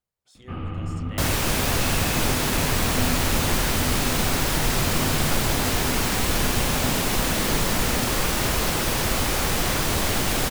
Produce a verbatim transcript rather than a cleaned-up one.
here with us today.